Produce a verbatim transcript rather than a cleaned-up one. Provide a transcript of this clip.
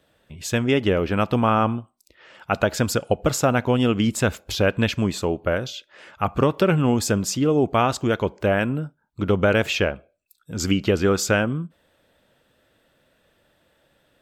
Jsem věděl, že na to mám, a tak jsem se o prsa naklonil více vpřed než můj soupeř a protrhnul jsem cílovou pásku jako ten, kdo bere vše. Zvítězil jsem